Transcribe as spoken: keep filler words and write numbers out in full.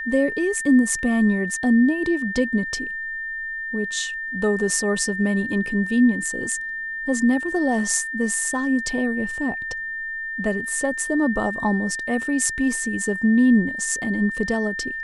There is in the Spaniards a native dignity, which, though the source of many inconveniences, has nevertheless this salutary effect, that it sets them above almost every species of meanness and infidelity.